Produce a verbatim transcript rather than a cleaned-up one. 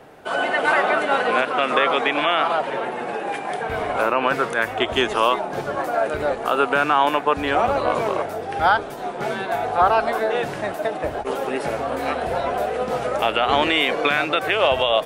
National day को दिन में हेरौँ है त त्यहाँ के के छ। आज बिहान आउनु पर्ने हो। आज आउने प्लान त थियो, अब